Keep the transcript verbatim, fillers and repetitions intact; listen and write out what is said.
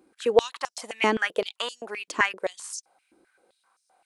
She walked up to the man like an angry tigress.